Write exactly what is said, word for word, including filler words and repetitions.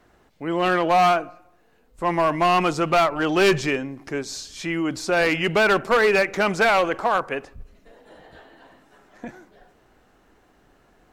We learn a lot from our mamas about religion, because she would say, you better pray that comes out of the carpet.